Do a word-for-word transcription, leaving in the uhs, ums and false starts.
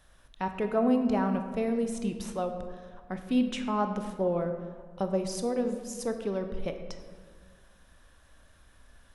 After going down a fairly steep slope, our feet trod the floor of a sort of circular pit.